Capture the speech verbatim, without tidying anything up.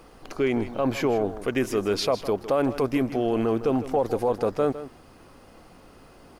câini, am și o fetiță de șapte opt ani, tot timpul ne uităm foarte, foarte atent.